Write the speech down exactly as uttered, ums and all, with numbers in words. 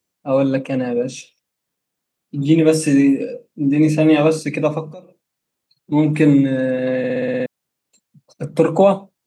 اقول لك انا يا باشا. اديني بس اديني ثانية بس كده افكر. ممكن آه، التركوة.